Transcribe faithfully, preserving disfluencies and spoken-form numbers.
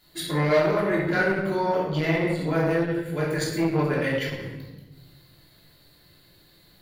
El explorador británico James Weddell fue testigo del hecho.